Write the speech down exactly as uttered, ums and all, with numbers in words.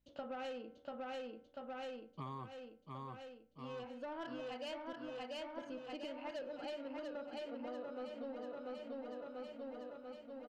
طبيعية طبيعية طبيعية اه طبيعية اه طبيعية اه يظهر له حاجات له حاجات بس يفتكر حاجة يقوم قايم من حاجة يقوم قايم من حاجة مصدوم مصدوم مصدوم مصدوم